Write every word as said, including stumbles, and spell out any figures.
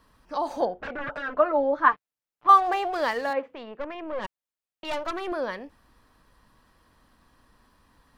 โอ้โฮ ไปดูเองก็รู้ค่ะ ห้องไม่เหมือนเลย สีก็ไม่เหมือน เตียงก็ไม่เหมือน